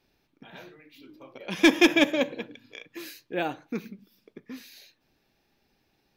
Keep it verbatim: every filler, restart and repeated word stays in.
I haven't reached the top yet. Yeah.